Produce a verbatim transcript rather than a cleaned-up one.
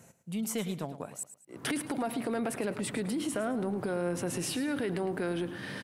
d'une série d'angoisses. Triste pour ma fille quand même parce qu'elle a plus que dix, hein, donc euh, ça c'est sûr. Et donc euh, je,